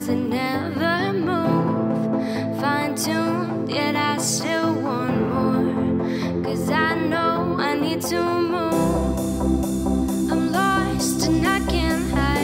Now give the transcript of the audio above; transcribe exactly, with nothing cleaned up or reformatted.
to never move, fine-tuned, yet I still want more, 'cause I know I need to move.